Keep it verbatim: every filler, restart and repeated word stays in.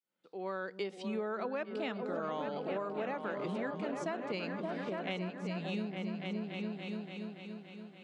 or if you're a webcam girl or whatever, if you're consenting and you and and you you you